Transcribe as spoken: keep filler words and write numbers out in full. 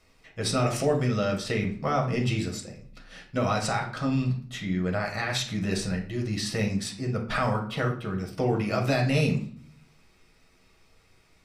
It's not a formula of saying, well, in Jesus' name. No, as I come to you and I ask you this and I do these things in the power, character, and authority of that name.